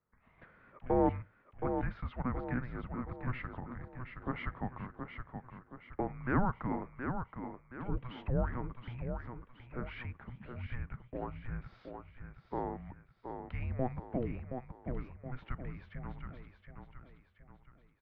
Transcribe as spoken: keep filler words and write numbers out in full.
Um, but this is what I was getting at with pressure cooker, pressure cooker, pressure cooker, pressure cooker. America, America, told the story of the story of how she competed on this, um, game on the phone. It was Mister Beast, you know, Mister Beast, you know, Mister Beast.